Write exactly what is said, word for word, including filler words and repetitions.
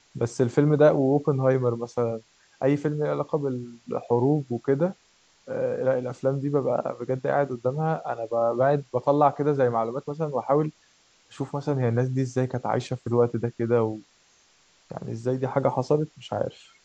بس الفيلم ده ووبنهايمر مثلا، اي فيلم له علاقه بالحروب وكده. آه، لا الافلام دي ببقى بجد قاعد قدامها، انا ب- قاعد بطلع كده زي معلومات مثلا، واحاول اشوف مثلا هي الناس دي ازاي كانت عايشه في الوقت ده كده و... يعني ازاي دي حاجه حصلت مش عارف.